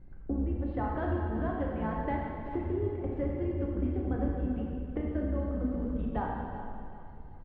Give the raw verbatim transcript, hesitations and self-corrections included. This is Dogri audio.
उं'दी पशाका गी पूरा करने आस्तै सटीक एक्सैस्सरी तुप्पने च मदद कीती ते संदोख मसूस कीता।